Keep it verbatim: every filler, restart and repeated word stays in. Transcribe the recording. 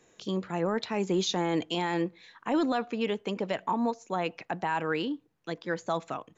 prioritization. And I would love for you to think of it almost like a battery, like your cell phone.